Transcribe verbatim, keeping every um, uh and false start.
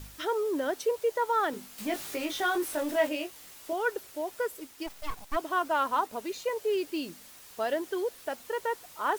अहं न चिन्तितवान् यत् तेषां सङ्ग्रहे फोर्ड् फोकस् इत्यस्य भागाः भविष्यन्ति इति, परन्तु तत्र तत् आसीत्।